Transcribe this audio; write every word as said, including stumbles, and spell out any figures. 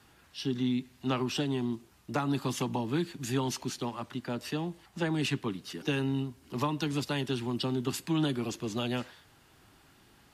czyli naruszeniem danych osobowych w związku z tą aplikacją, zajmuje się policja. Ten wątek zostanie też włączony do wspólnego rozpoznania